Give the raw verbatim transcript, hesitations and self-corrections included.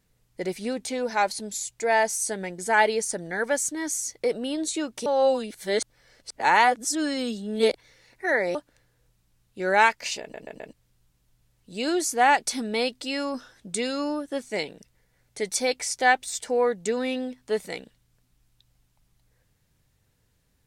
that if you two have some stress, some anxiety, some nervousness, it means you can't fish hurry your action. Use that to make you do the thing, to take steps toward doing the thing.